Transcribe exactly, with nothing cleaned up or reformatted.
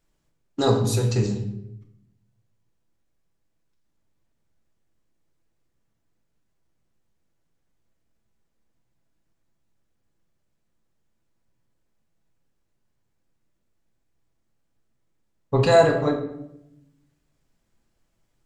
Não, com certeza. Qualquer área pode.